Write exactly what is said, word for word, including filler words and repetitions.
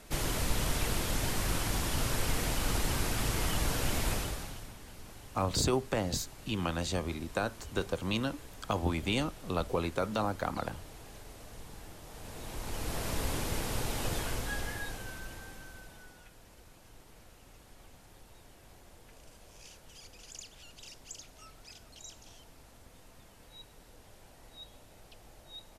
El seu pes i manejabilitat determina, avui dia, la qualitat de la càmera.